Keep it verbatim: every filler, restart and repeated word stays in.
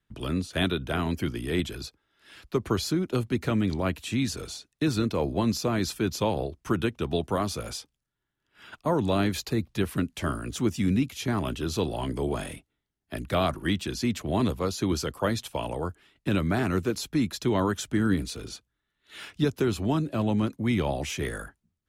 disciplines handed down through the ages, the pursuit of becoming like Jesus isn't a one-size-fits-all, predictable process. Our lives take different turns with unique challenges along the way, and God reaches each one of us who is a Christ follower in a manner that speaks to our experiences. Yet there's one element we all share: